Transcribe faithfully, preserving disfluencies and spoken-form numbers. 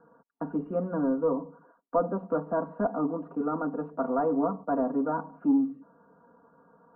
eficient nedador, pot desplaçar-se alguns quilòmetres per l'aigua per arribar fins